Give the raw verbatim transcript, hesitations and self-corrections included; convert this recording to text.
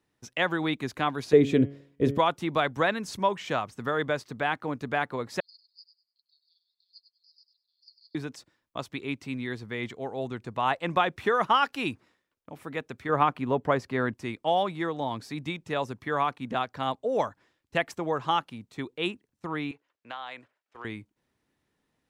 Every week, his conversation is brought to you by Brennan Smoke Shops, the very best tobacco and tobacco accessories. Must be eighteen years of age or older to buy. And by Pure Hockey. Don't forget the Pure Hockey low price guarantee all year long. See details at pure hockey dot com or text the word hockey to eight three nine three.